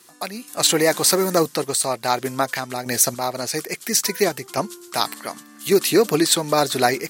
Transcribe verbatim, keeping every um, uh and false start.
अनि अस्ट्रेलियाको सबैभन्दा उत्तरको सहर डार्बिनमा काम लाग्ने सम्भावना सहित एकतीस डिग्री अधिकतम तापक्रम। यो थियो भोलि सोमबार जुलाई